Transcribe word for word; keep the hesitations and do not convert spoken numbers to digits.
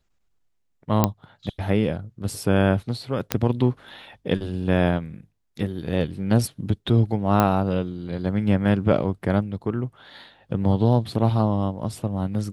اه، دي حقيقة. بس آه، في نفس الوقت برضو ال ال الناس بتهجم على ال- لامين يامال بقى والكلام ده كله. الموضوع بصراحة مأثر مع الناس